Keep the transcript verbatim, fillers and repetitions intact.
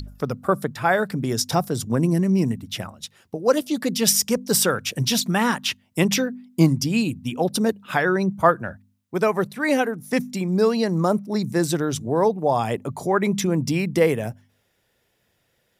For the perfect hire can be as tough as winning an immunity challenge. But what if you could just skip the search and just match? Enter Indeed, the ultimate hiring partner. With over three hundred fifty million monthly visitors worldwide, according to Indeed data,